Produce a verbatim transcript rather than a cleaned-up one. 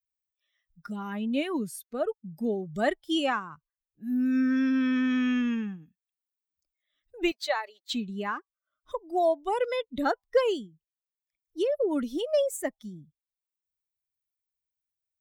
गाय ने उस पर गोबर किया। बेचारी चिड़िया गोबर में ढक गई। ये उड़ ही नहीं सकी।